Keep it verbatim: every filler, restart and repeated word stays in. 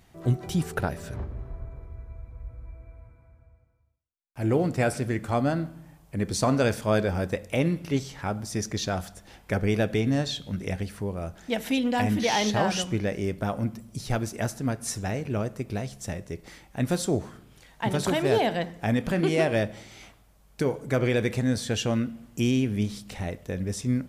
und tiefgreifend. Hallo und herzlich willkommen. Eine besondere Freude heute. Endlich haben Sie es geschafft. Gabriela Benesch und Erich Furrer. Ja, vielen Dank Ein für die Einladung. Ein Schauspieler-Ehepaar. Und ich habe das erste Mal zwei Leute gleichzeitig. Ein Versuch. Ein eine Versuch Premiere. Wär, eine Premiere. Du, Gabriela, wir kennen uns ja schon Ewigkeiten. Wir sind